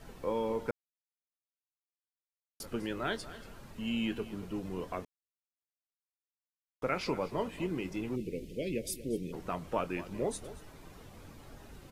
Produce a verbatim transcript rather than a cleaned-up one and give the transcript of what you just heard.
э, вспоминать, и такой думаю, а хорошо, в одном фильме «День выборов два» я вспомнил, там падает мост,